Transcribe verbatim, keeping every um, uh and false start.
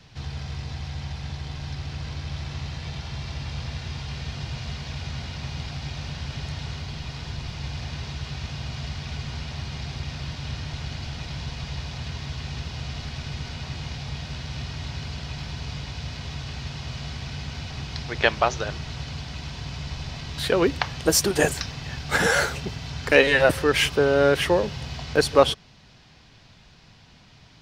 We can bust them. Shall we? Let's do that. Okay, uh, first uh, shore. Let's bust.